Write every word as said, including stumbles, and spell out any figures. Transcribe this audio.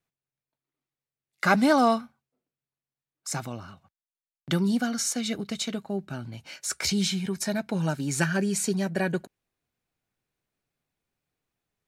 Kamilo, zavolal. Domníval se, že uteče do koupelny, skříží ruce na pohlaví, zahalí si ňadra do